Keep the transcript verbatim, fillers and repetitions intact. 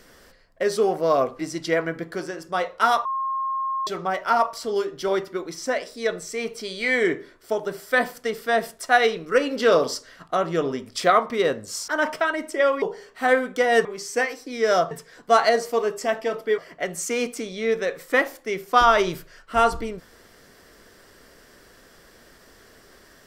is over, ladies and gentlemen, because it's my app. My absolute joy to be able to sit here and say to you for the fifty-fifth time, Rangers are your league champions. And I can't tell you how good we sit here that is for the ticker to be able and say to you that fifty-five has been